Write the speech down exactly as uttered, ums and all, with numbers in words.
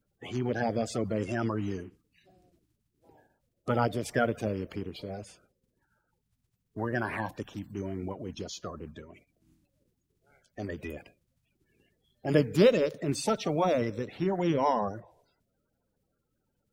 he would have us obey him or you. But I just got to tell you, Peter says, we're going to have to keep doing what we just started doing. And they did. And they did it in such a way that here we are,